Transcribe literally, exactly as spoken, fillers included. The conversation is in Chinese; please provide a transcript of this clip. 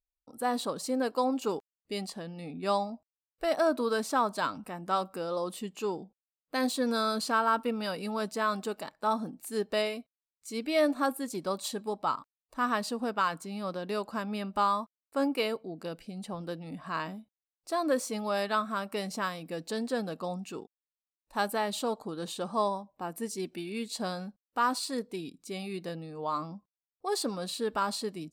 在守心的公主变成女佣，被恶毒的校长赶到阁楼去住。但是呢，莎拉并没有因为这样就感到很自卑，即便她自己都吃不饱，她还是会把仅有的六块面包分给五个贫穷的女孩。这样的行为让她更像一个真正的公主。她在受苦的时候，把自己比喻成巴士底监狱的女王。为什么是巴士底